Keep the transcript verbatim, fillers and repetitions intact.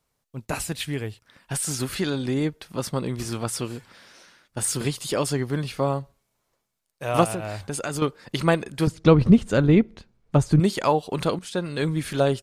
Und das wird schwierig. Hast du so viel erlebt, was man irgendwie so, was so, was so richtig außergewöhnlich war? Ja. Was, das, also, ich meine, du hast, glaube ich, nichts erlebt, was du nicht auch unter Umständen irgendwie vielleicht